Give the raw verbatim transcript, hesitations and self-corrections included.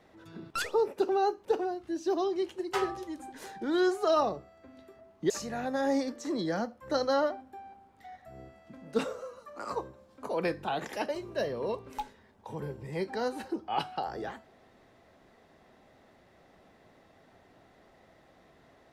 ちょっと待って待って、衝撃的な事実。嘘。いや、知らないうちにやったな。どここれ高いんだよ。これメーカーさん、ああ、やっ